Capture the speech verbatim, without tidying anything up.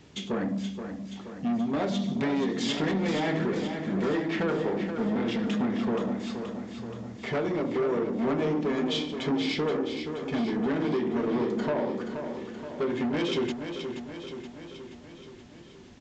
strength. You must be extremely accurate and very careful when measuring twenty-four ounce. Cutting a board one eighth inch too short can be remedied with a little caulk, but if you miss your